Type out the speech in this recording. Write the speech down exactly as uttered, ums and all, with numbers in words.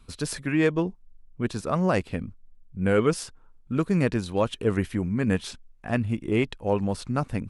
disagreeable, which is unlike him, nervous, looking at his watch every few minutes, and he ate almost nothing.